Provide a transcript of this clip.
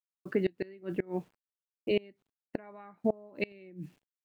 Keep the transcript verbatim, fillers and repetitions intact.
lo que yo te digo, yo eh, trabajo. Eh,